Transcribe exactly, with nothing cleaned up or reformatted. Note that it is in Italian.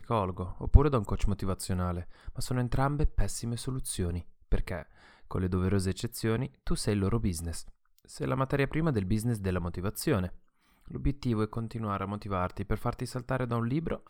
psicologo oppure da un coach motivazionale, ma sono entrambe pessime soluzioni, perché, con le doverose eccezioni, tu sei il loro business. Sei la materia prima del business della motivazione. L'obiettivo è continuare a motivarti per farti saltare da un libro